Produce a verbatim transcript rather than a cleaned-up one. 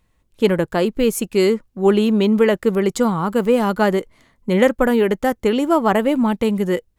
என்னோட கைபேசிக்கு ஒளி, மின்விளக்கு வெளிச்சம் ஆகவே ஆகாது. நிழற்படம் எடுத்தா தெளிவா வரவே மாட்டேங்குது.